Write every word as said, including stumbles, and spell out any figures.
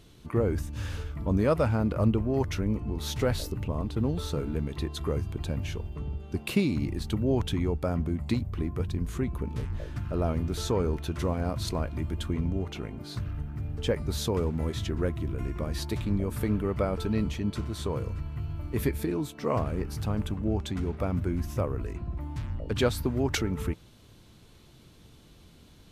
growth. On the other hand, underwatering will stress the plant and also limit its growth potential. The key is to water your bamboo deeply but infrequently, allowing the soil to dry out slightly between waterings. Check the soil moisture regularly by sticking your finger about an inch into the soil. If it feels dry, it's time to water your bamboo thoroughly. Adjust the watering frequency.